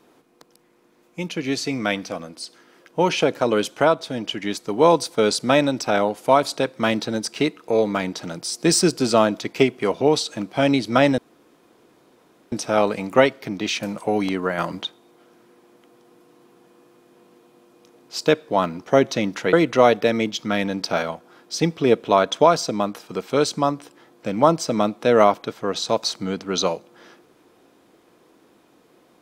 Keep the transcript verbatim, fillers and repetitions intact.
Introducing Maintenance. Horseshow Colour is proud to introduce the world's first mane and tail five step maintenance kit, All Maintenance. This is designed to keep your horse and pony's mane and tail in great condition all year round. Step one. Protein Treat. Very dry damaged mane and tail. Simply apply twice a month for the first month, then once a month thereafter for a soft, smooth result.